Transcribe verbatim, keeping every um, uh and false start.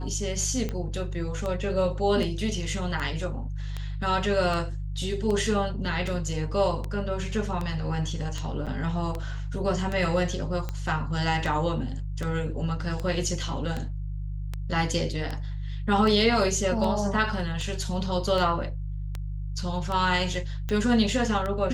一些细部，就比如说这个玻璃具体是用哪一种，然后这个局部是用哪一种结构，更多是这方面的问题的讨论。然后如果他们有问题，会返回来找我们，就是我们可以会一起讨论来解决。然后也有一些公司，它可能是从头做到尾，从方案一直，比如说你设想如果